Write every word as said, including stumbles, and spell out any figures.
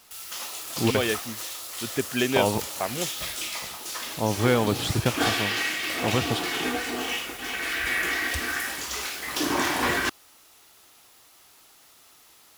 Ouais. Moi, y'a qui? De tes planeurs, en... ça monte. En vrai, on va tous les faire, je pense. En vrai, je pense que...